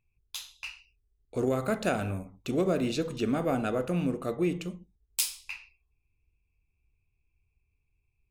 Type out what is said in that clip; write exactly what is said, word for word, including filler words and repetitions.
Orwakataano tibwo bariije kugyema abaana bato omu muruka gwaitu?